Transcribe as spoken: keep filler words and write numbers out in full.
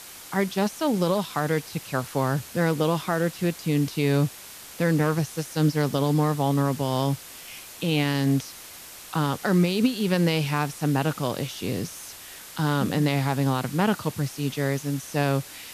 are just a little harder to care for. They're a little harder to attune to. Their nervous systems are a little more vulnerable. And, um, or maybe even they have some medical issues um, and they're having a lot of medical procedures. And so